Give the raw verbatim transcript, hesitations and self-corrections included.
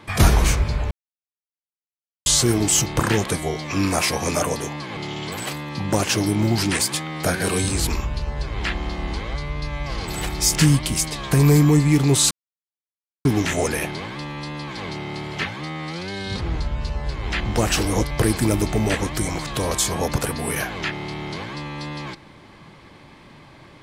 також силу супротиву нашого народу, бачили мужність та героїзм, стійкість та й неймовірну силу волі. Бачили от прийти на допомогу тим, хто цього потребує.